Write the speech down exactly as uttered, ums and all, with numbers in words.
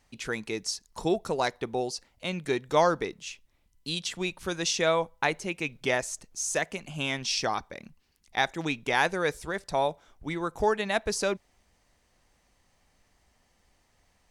trinkets, cool collectibles, and good garbage. Each week for the show, I take a guest secondhand shopping. After we gather a thrift haul, we record an episode.